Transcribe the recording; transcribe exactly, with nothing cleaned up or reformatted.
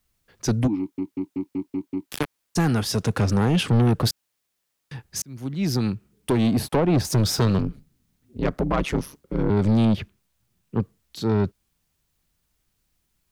Це дуже сцена вся така, знаєш, воно якось символізм тої історії з цим сином. Я побачив е, в ній от, е,